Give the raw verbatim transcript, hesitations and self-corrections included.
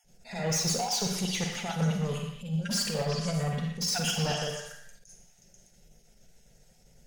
Paris was also featured prominently in Westworld and The Social Network.